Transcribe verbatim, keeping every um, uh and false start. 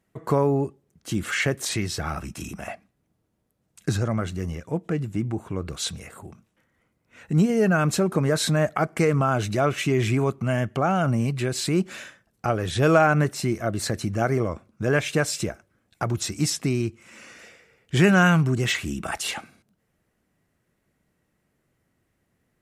rokov ti všetci závidíme. Zhromaždenie opäť vybuchlo do smiechu. Nie je nám celkom jasné, aké máš ďalšie životné plány, Jesse, ale želáme ti, aby sa ti darilo. Veľa šťastia a buď si istý, že nám budeš chýbať.